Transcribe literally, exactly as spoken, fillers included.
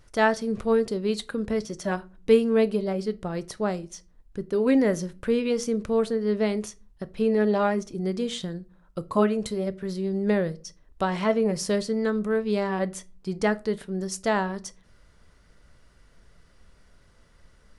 starting point of each competitor being regulated by its weight, but the winners of previous important events are penalized in addition, according to their presumed merit, by having a certain number of yards deducted from the start